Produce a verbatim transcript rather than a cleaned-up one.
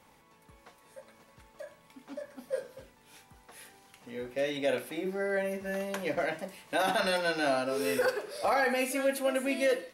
You okay? You got a fever or anything? You alright? No, no, no, no. I don't need it. Alright, Macy, which one did we get?